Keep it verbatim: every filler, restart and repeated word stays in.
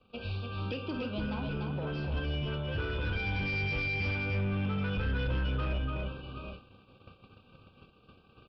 দেখতে ভুলবেন না